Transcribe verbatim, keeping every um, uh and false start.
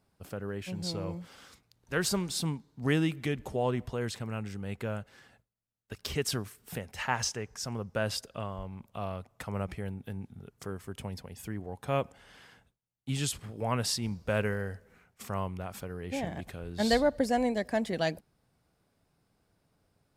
the Federation. Mm-hmm. So there's some some really good quality players coming out of Jamaica. The kits are fantastic. Some of the best um, uh, coming up here in, in for for twenty twenty-three World Cup. You just want to see better from that federation yeah. because and they're representing their country. Like